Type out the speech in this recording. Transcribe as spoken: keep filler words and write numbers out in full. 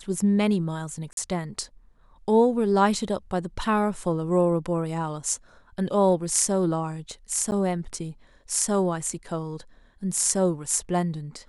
was many miles in extent. All were lighted up by the powerful aurora borealis, and all were so large, so empty, so icy cold, and so resplendent.